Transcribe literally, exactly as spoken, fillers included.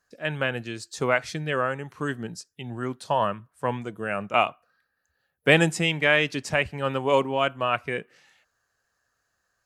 and managers to action their own improvements in real time from the ground up. Ben and Team Gage are taking on the worldwide market